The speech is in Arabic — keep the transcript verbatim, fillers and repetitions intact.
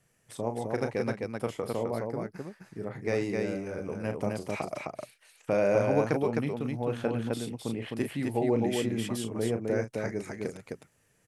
صوابعه كده كأنك كأنك ترشق صوابعك كده، يروح جاي الأمنية بتاعته تتحقق. فهو كانت أمنيته إن هو يخلي النص يكون يختفي، وهو اللي يشيل المسؤولية بتاعت حاجة زي كده.